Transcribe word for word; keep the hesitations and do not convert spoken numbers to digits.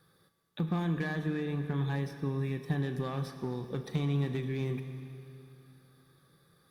Upon graduating from high school, he attended law school, obtaining a degree in